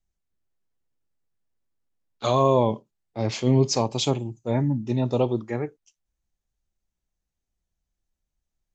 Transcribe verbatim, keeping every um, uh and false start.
اه، ألفين وتسعتاشر فاهم الدنيا ضربت جامد.